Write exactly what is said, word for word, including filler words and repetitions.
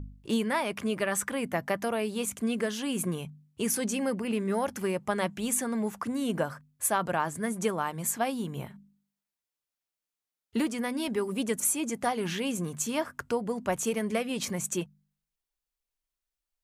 И иная книга раскрыта, которая есть книга жизни, и судимы были мертвые по написанному в книгах, сообразно с делами своими. Люди на небе увидят все детали жизни тех, кто был потерян для вечности,